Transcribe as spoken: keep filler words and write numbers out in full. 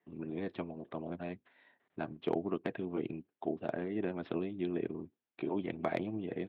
Mình nghĩ là trong vòng một tuần bạn có thể làm chủ được cái thư viện cụ thể để mà xử lý dữ liệu kiểu dạng bản giống như vậy á.